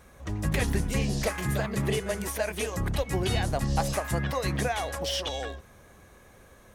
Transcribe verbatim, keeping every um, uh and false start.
Каждый день, как экзамен, время не сорвет. Кто был рядом, остался, то играл, ушел.